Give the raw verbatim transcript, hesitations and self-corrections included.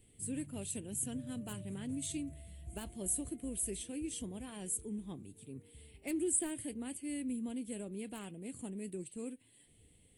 زور کارشناسان هم بهره مند میشیم و پاسخ پرسش‌های شما را از اونها میگیریم. امروز در خدمت میهمان گرامی برنامه خانم دکتر